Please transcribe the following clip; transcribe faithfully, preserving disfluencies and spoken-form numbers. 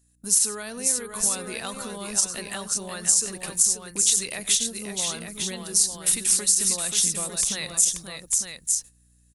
The cerealia require the alkalies and alkaline silicates, which the action of the lime renders fit for assimilation by the plants.